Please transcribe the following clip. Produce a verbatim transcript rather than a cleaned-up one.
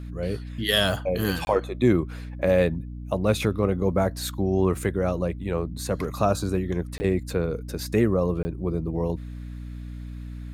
right? Yeah, and yeah. It's hard to do. And unless you're going to go back to school or figure out like, you know, separate classes that you're going to take to to stay relevant within the world,